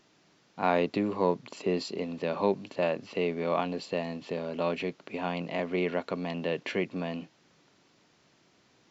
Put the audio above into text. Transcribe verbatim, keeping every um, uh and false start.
I do hope this in the hope that they will understand the logic behind every recommended treatment